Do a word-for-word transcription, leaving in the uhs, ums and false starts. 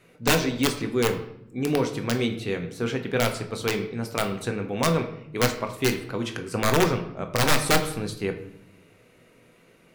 Даже если вы не можете в моменте совершать операции по своим иностранным ценным бумагам, и ваш портфель в кавычках заморожен, права собственности